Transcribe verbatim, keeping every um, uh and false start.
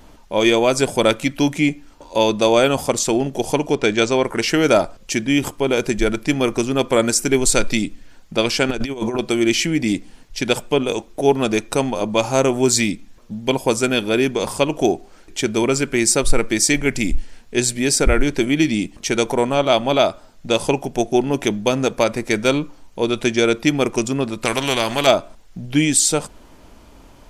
او یوازې خوراکي توکي او دوايانو خرڅونکو خلکو ته اجازه ورکړې شوې ده چې دوی خپل تجارتي مرکزونه پرانستلي وساتي. دغه شان دي وګړو ته ویل شوي دي چې د خپل کور نه د کم بهر وځي. بل خو ځینې غریب خلکو چې د ورځې په حساب سره پیسې ګټي اس بي اس راډیو ته ویلي دي چې د کرونا له امله د خلکو په کورونو کې بند پاتې کېدل او د تجارتي مرکزونو د تړلو له امله دوی سخت